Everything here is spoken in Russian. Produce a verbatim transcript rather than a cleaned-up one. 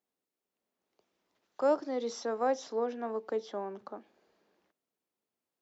как нарисовать сложного котенка